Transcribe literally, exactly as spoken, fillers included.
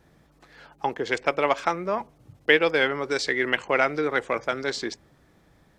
Aunque se está trabajando, pero debemos de seguir mejorando y reforzando el sistema.